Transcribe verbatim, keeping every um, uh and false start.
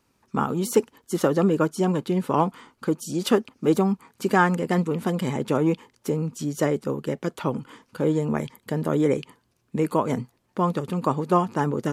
茅于軾接受咗美國之音嘅專訪，佢指出美中之間嘅根本分歧係在於政治制度嘅不同。佢認為近代以嚟美國人幫助中國好多，但冇得